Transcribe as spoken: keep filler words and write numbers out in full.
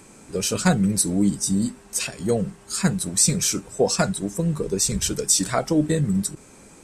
的是汉民族以及采用汉族姓氏或汉族风格的姓氏的其他周边民族。